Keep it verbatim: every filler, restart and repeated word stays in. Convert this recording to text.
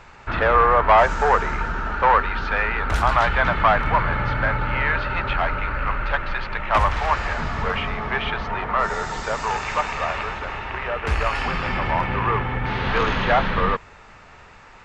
Terror of I forty. Authorities say an unidentified woman spent years hitchhiking from Texas to California, where she viciously murdered several truck drivers and three other young women along the route. Billy Jasper